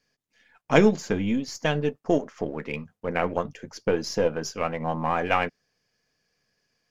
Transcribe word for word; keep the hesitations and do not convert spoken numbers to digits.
I also use standard port forwarding when I want to expose servers running on my line.